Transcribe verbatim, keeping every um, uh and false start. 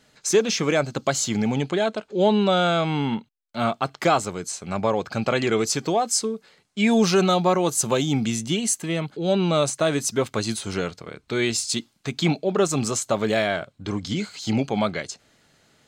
Следующий вариант – это пассивный манипулятор. Он эм, отказывается, наоборот, контролировать ситуацию, и уже, наоборот, своим бездействием он ставит себя в позицию жертвы. То есть, таким образом заставляя других ему помогать.